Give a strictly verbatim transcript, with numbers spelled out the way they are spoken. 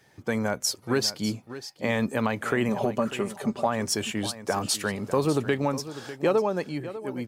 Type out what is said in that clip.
Thing that's risky, and am I creating a whole bunch of compliance issues downstream? Those are the big ones. The other one that you that we